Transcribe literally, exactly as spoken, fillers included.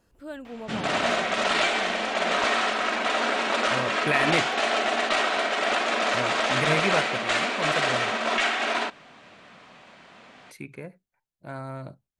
เพื่อนกูมาบอกप्लेनेट ग्रह की बात कर रहे हैं ना, कौन सा ग्रह? ठीक है,